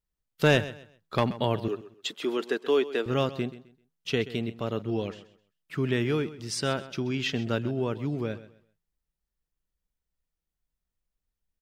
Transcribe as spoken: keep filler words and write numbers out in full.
The, kam ardhur që t'ju vërtetoj të vratin që e keni paraduar. T'ju lejoj disa që u ishin ndaluar juve.